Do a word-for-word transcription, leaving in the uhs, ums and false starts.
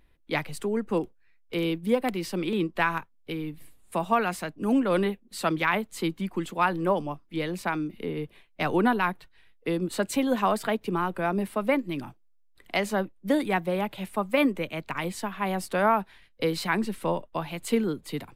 jeg kan stole på? Øh, virker det som en, der øh, forholder sig nogenlunde som jeg til de kulturelle normer, vi alle sammen øh, er underlagt? Øh, så tillid har også rigtig meget at gøre med forventninger. Altså, ved jeg, hvad jeg kan forvente af dig, så har jeg større øh, chance for at have tillid til dig.